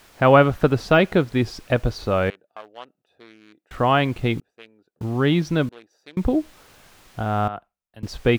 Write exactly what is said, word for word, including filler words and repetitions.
However, for the sake of this episode, I want to try and keep things reasonably simple uh, and speak